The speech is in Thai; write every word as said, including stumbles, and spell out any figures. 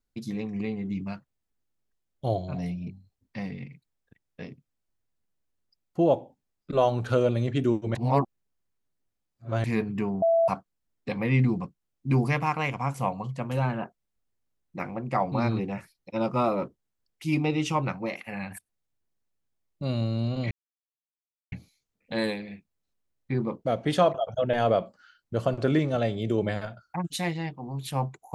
ไม่กี่เรื่องเรื่องนี้ดีมากอ๋ออะไรอย่างงี้เออเออพวกลองเทิร์นอะไรเงี้ยพี่ดูไหมงดไม่เทิร์นดูครับแต่ไม่ได้ดูแบบดูแค่ภาคแรกกับภาคสองมั้งจำไม่ได้ละหนังมันเก่าอืมากเลยนะแล้วก็พี่ไม่ได้ชอบหนังแหวกนะอืมเออคือแบบแบบพี่ชอบแบบแนวแบบ The Conjuring อะไรอย่างงี้ดูไหมฮะอ้าวใช่ใช่ผมก็ชอบ